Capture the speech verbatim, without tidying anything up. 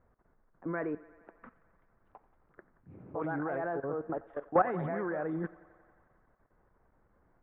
I'm ready. What are you ready for? Why are you ready?